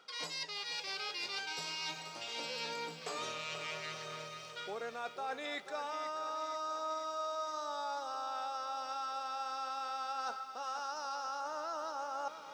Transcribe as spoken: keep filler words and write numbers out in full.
Por Natanica